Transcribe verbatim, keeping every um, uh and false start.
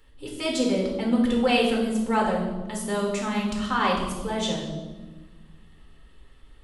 He fidgeted and looked away from his brother, as though trying to hide his pleasure.